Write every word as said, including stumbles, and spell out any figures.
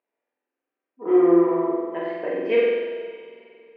うーん、確かに。じ